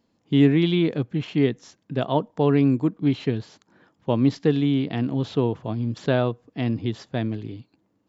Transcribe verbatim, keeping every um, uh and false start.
He really appreciates the outpouring good wishes for Mister Lee and also for himself and his family.